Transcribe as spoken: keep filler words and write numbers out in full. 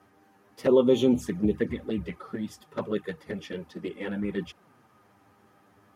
Television significantly decreased public attention to the animated show.